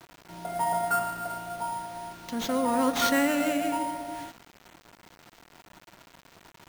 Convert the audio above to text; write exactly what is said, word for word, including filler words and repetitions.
Does the world say